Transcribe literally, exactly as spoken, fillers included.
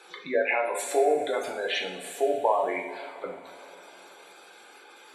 yet have a full definition, full body, a